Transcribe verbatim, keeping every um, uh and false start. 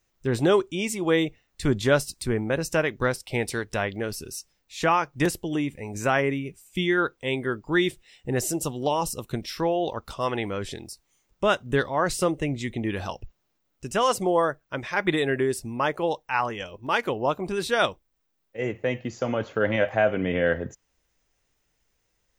There's no easy way to adjust to a metastatic breast cancer diagnosis. Shock, disbelief, anxiety, fear, anger, grief, and a sense of loss of control are common emotions. But there are some things you can do to help. To tell us more, I'm happy to introduce Michael Alio. Michael, welcome to the show. Hey, thank you so much for ha- having me here. It's